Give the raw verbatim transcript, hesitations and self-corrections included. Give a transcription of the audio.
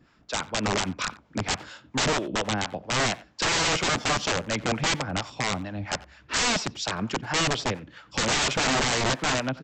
จากวันวันผับนะครับระบุออกมาบอกว่าจำนวนเยาวชนคนโสดในกรุงเทพมหานครเนี่ยนะครับ ห้าสิบสามจุดห้าเปอร์เซ็นต์ ของเยาวชนวัยนักเรียนนัก